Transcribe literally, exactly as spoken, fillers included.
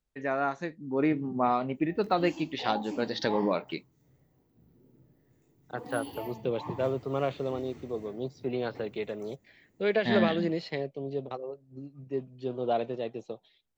যারা আছে গরিব বা নিপীড়িত তাদেরকে একটু সাহায্য করার চেষ্টা করবো আর কি। আচ্ছা আচ্ছা, বুঝতে পারছি। তাহলে তোমার আসলে মানে কি বলবো, মিক্স ফিলিং আছে আর কি এটা নিয়ে। তো এটা আসলে হ্যাঁ ভালো জিনিস। হ্যাঁ, তুমি যে ভালো দিক জন্য দাঁড়াতে চাইতেছো,